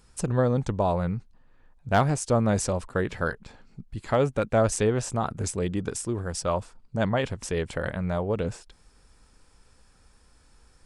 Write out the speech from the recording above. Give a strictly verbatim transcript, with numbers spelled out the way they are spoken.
Said Merlin to Balin, Thou hast done thyself great hurt, because that thou savest not this lady that slew herself, that might have saved her, and thou wouldest.